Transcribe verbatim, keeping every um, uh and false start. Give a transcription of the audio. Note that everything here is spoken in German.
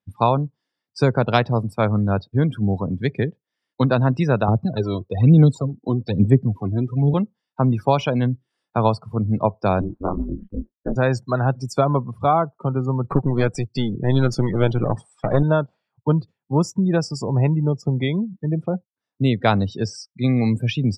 Frauen ca. dreitausendzweihundert Hirntumore entwickelt. Und anhand dieser Daten, also der Handynutzung und der Entwicklung von Hirntumoren, haben die ForscherInnen herausgefunden, ob da ein Zusammenhang besteht. Das heißt, man hat die zweimal befragt, konnte somit gucken, wie hat sich die Handynutzung eventuell auch verändert. Und wussten die, dass es um Handynutzung ging in dem Fall? Nee, gar nicht. Es ging um verschiedenste